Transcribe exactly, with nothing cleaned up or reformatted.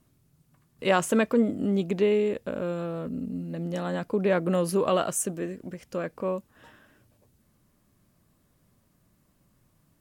Já jsem jako nikdy uh, neměla nějakou diagnózu, ale asi by, bych to jako...